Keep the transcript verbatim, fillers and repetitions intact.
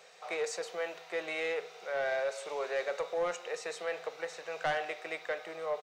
कि असेसमेंट के लिए शुरू हो जाएगा। तो post assessment complete kindly click continue